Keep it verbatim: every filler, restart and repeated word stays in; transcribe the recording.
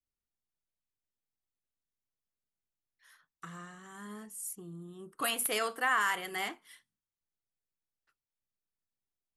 Ah, sim. Conhecer outra área, né?